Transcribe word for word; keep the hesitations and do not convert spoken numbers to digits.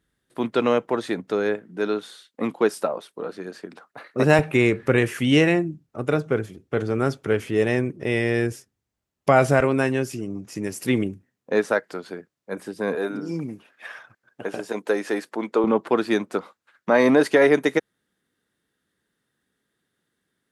punto nueve por ciento de, de los encuestados, por así decirlo. O sea que prefieren, otras pers- personas prefieren es pasar un año sin, sin streaming. Exacto, sí. El, sesen- el, Mm. el sesenta y seis punto uno por ciento. Imagínense que hay gente que